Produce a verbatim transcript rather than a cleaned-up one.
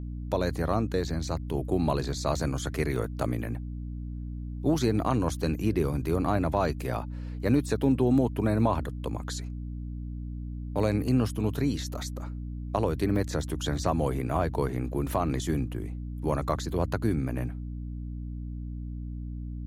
Kappaleet ja ranteeseen sattuu kummallisessa asennossa kirjoittaminen. Uusien annosten ideointi on aina vaikeaa, ja nyt se tuntuu muuttuneen mahdottomaksi. Olen innostunut riistasta. Aloitin metsästyksen samoihin aikoihin kuin Fanny syntyi, vuonna kaksituhattakymmenen.